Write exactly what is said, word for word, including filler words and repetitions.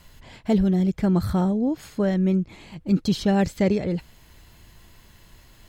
هل هنالك مخاوف من انتشار سريع للحالة؟